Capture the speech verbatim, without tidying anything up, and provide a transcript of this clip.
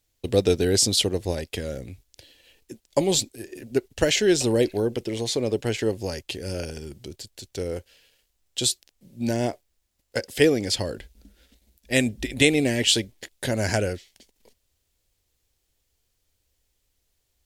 the brother, there is some sort of like, um, almost the pressure is the right word, but there's also another pressure of like, uh, just not failing as hard. And Danny and I actually kind of had a